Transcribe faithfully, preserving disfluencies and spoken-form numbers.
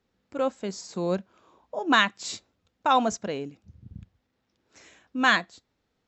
professor, o Mate. Palmas para ele. Mate,